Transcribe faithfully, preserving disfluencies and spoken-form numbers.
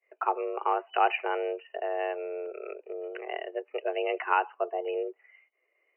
kommen aus Deutschland, ähm, sitzen überwiegend in Karlsruhe, Berlin,